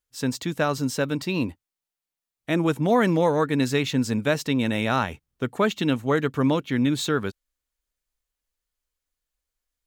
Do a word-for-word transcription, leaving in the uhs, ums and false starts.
since two thousand seventeen. And with more and more organizations investing in A I, the question of where to promote your new service